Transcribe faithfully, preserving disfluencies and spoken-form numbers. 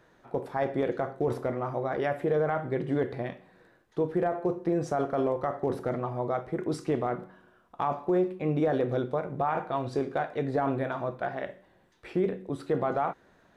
आपको five year का course करना होगा, या फिर अगर आप ग्रेजुएट हैं तो फिर आपको तीन साल का लॉ का कोर्स करना होगा। फिर उसके बाद आपको एक इंडिया लेवल पर बार काउंसिल का एग्ज़ाम देना होता है। फिर उसके बाद आप